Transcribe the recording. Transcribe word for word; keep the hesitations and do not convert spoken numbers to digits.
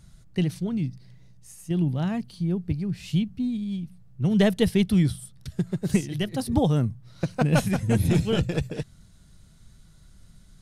telefone celular que eu peguei o chip e não deve ter feito isso. Ele deve estar se borrando. Né?